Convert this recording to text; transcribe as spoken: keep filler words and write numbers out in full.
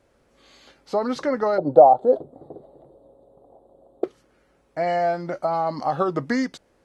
So I'm just going to go ahead and dock it. And um, I heard the beeps.